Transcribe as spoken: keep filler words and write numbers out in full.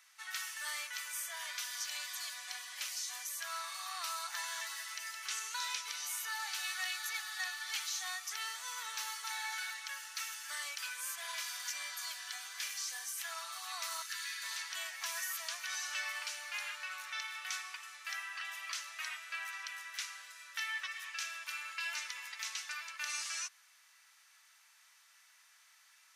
mai đứng sai chia tim nàng thích xa gió ai mai đứng sai rai tim nàng thích xa thứ mai mai đứng sai chia tim nàng thích xa gió nghe ó xa